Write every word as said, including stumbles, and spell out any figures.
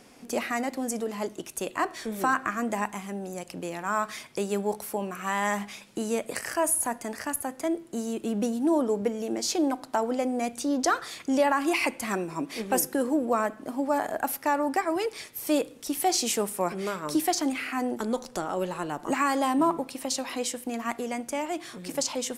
امتحانات ونزيدوا لها الاكتئاب، فعندها اهميه كبيره يوقفوا معاه، خاصه خاصه يبينوا له باللي ماشي النقطه ولا النتيجه اللي راهي حتهمهم، باسكو هو هو افكاره كاع وين في كيفاش يشوفوه. نعم. كيفاش راني حن النقطه او العلامه العلامه وكيفاش حيشوفني العائله نتاعي وكيفاش حيشوف